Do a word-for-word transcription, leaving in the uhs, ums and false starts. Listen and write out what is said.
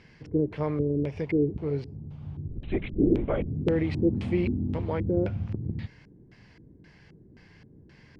It's going to come in, I think it was sixteen by thirty-six feet, something like that.